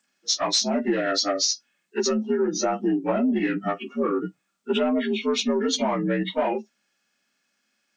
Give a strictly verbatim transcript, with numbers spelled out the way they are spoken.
Outside the I S S, it's unclear exactly when the impact occurred. The damage was first noticed on May twelfth.